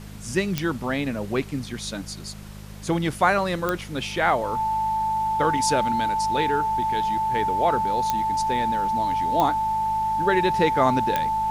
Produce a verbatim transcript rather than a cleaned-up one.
zings your brain and awakens your senses. So when you finally emerge from the shower, thirty-seven minutes later, because you pay the water bill so you can stay in there as long as you want, you're ready to take on the day.